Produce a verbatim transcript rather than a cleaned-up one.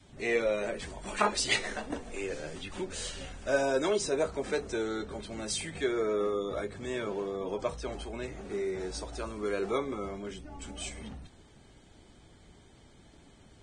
Et euh, je comprends pas aussi. Et euh, du coup, euh, non, il s'avère qu'en fait, euh, quand on a su que euh, Acme euh, repartait en tournée et sortir un nouvel album, euh, moi j'ai tout de suite